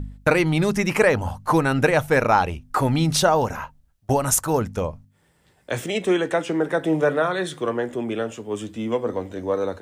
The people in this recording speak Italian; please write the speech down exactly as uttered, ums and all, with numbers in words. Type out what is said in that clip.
Tre minuti di Cremo con Andrea Ferrari. Comincia ora. Buon ascolto. È finito il calciomercato invernale, sicuramente un bilancio positivo per quanto riguarda la